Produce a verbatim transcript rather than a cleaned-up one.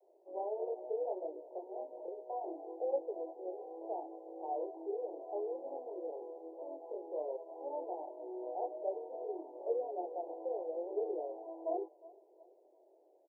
Wireless data links connect and find original in truck, power steering, aluminum wheels, cruise control, car map, F W D, A M F M stereo radio.